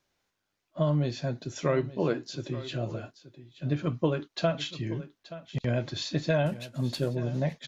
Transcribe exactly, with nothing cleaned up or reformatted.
Armies had to throw bullets at each other, and if a bullet touched you, you had to sit out until the next